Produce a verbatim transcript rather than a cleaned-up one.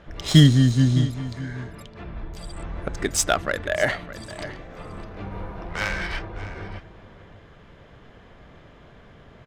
That's good stuff right there. Right there.